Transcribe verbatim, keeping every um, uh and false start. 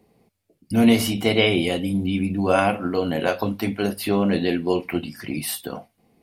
Non esiterei ad individuarlo nella contemplazione del volto di Cristo.